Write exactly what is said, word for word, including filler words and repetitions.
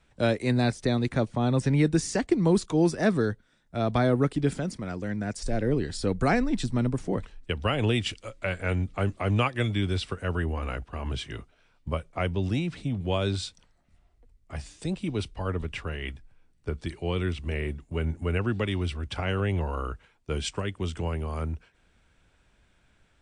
uh, in that Stanley Cup Finals, and he had the second most goals ever uh, by a rookie defenseman. I learned that stat earlier. So Brian Leetch is my number four. Yeah, Brian Leetch, uh, and I'm I'm not going to do this for everyone, I promise you, but I believe he was, I think he was part of a trade that the Oilers made when, when everybody was retiring or the strike was going on.